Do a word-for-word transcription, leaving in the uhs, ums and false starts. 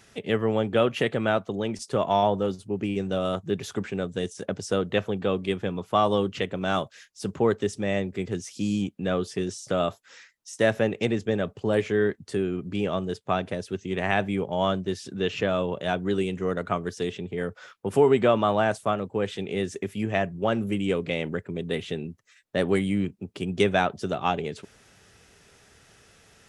Everyone go check him out. The links to all those will be in the, the description of this episode. Definitely go give him a follow, check him out, support this man because he knows his stuff. Stefan, it has been a pleasure to be on this podcast with you, to have you on this, this show. I really enjoyed our conversation here. Before we go, my last final question is, if you had one video game recommendation that where you can give out to the audience.